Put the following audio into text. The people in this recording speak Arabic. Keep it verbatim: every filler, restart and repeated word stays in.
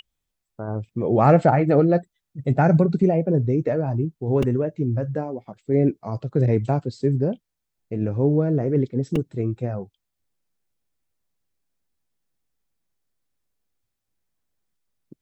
ف- وعارف عايز اقول لك، انت عارف برضو في لعيبه انا اتضايقت قوي عليه وهو دلوقتي مبدع وحرفيا اعتقد هيتباع في الصيف ده، اللي هو اللعيب اللي كان اسمه ترينكاو.